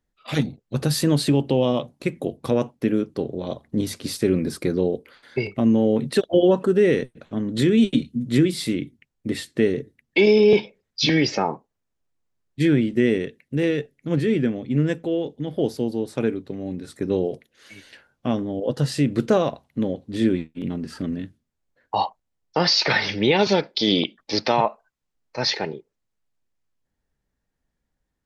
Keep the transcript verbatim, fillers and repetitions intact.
はい。私の仕事は結構変わってるとは認識してるんですけど、ええ。あの、一応大枠で、あの、獣医、獣医師でして、ええ、獣医さん。獣医で、で、まあ獣医でも犬猫の方を想像されると思うんですけど、えあの、私、豚の獣医なんですよね。あ、確かに宮崎豚、確かに。